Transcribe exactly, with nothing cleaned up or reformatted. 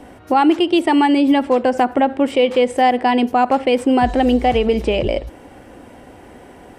వామికి సంబంధించిన ఫొటోస్ అప్పుడప్పుడు షేర్ చేస్తారు, కానీ పాప ఫేస్ని మాత్రం ఇంకా రివీల్ చేయలేరు.